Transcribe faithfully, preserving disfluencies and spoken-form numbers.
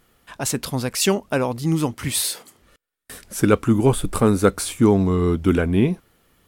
à cette transaction. Alors dis-nous en plus. C'est la plus grosse transaction euh, de l'année.